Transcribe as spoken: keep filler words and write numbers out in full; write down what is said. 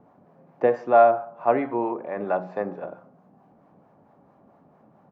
Tesla, Haribo and La Senza